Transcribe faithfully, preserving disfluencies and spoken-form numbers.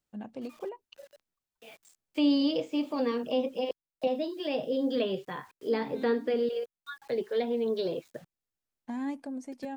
¿Una película? Sí, sí, fue una, es, es- es de ingle- inglesa, la, tanto el libro como la película es en inglesa. Ay, ¿cómo se llama?